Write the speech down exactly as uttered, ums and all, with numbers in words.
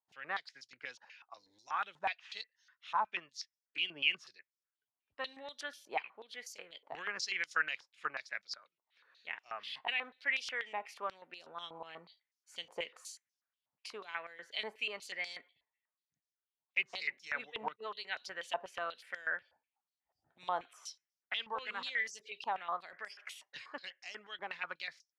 for next is because a lot of that shit happens in the incident. Then we'll just, yeah, we'll just save it then. We're going to save it for next for next episode. Yeah. Um, and I'm pretty sure next one will be a long one, since it's two hours, and it's the incident. It's, and it, yeah, we've been building up to this episode for months. And we're well, gonna years have, if you count all of our breaks. And we're going to have a guest